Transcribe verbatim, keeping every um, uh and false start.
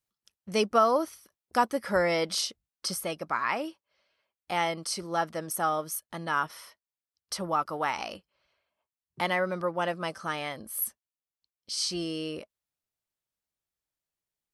they both got the courage to say goodbye and to love themselves enough to walk away. And I remember one of my clients, she